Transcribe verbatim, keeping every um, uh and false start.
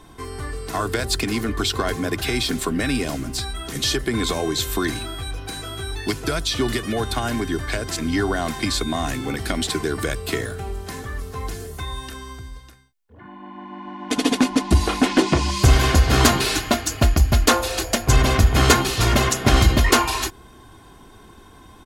Our vets can even prescribe medication for many ailments, and shipping is always free. With Dutch, you'll get more time with your pets and year-round peace of mind when it comes to their vet care.